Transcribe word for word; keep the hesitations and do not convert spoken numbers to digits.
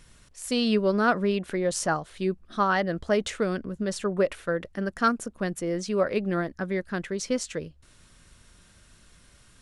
See, you will not read for yourself. You hide and play truant with Mister Whitford, and the consequence is you are ignorant of your country's history.